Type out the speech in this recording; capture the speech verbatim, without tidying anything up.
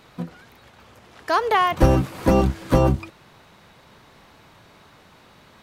Come, Dad.